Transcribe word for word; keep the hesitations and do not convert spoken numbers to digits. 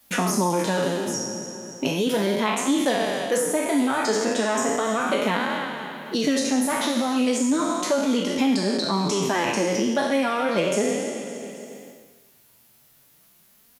from smaller tokens. And even impacts Ether, the second largest crypto asset by market cap. Ether's transaction volume is not totally dependent on DeFi activity, but they are related.